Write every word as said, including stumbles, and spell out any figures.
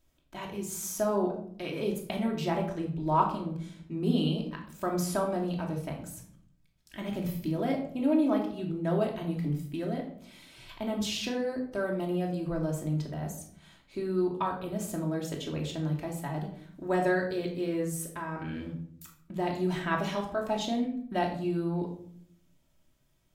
That is so, it's energetically blocking me from so many other things. And I can feel it. You know when you like, you know it and you can feel it? And I'm sure there are many of you who are listening to this who are in a similar situation, like I said, whether it is um, that you have a health profession that you